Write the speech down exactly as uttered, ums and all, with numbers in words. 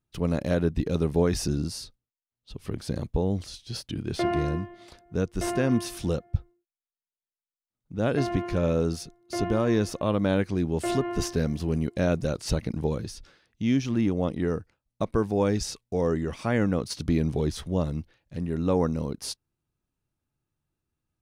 So when I added the other voices, so for example, let's just do this again, that the stems flip. That is because Sibelius automatically will flip the stems when you add that second voice. Usually you want your upper voice or your higher notes to be in voice one and your lower notes